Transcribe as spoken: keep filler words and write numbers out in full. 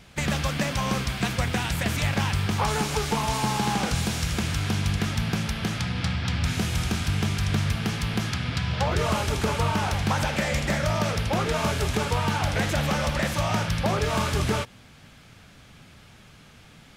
Con temor, las puertas se cierran. ¡Ahora fútbol! ¡Odio nunca más! ¡Masacre y terror! ¡Odio nunca más! ¡Rechazo al opresor! ¡Odio nunca más!